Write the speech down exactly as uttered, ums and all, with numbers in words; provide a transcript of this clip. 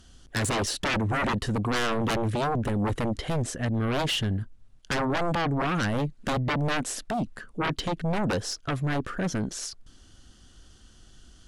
As I stood rooted to the ground and viewed them with intense admiration, I wondered why they did not speak or take notice of my presence.